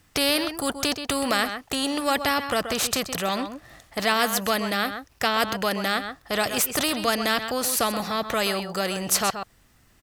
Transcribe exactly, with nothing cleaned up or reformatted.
टेनकुटिट्टूमा तीनवटा प्रतिष्ठित रङ, राजबन्ना, कातबन्ना र स्त्रीबन्नाको समूह प्रयोग गरिन्छ।